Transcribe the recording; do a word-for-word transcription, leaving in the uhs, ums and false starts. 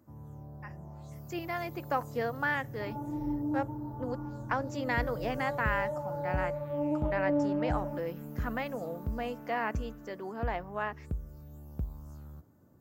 จริงดาราใน TikTok เยอะมากเลยแบบหนูเอาจริงนะหนูแยกหน้าตาของดาราของดาราจีนไม่ออกเลยทำให้หนูไม่กล้าที่จะดูเท่าไหร่เพราะว่า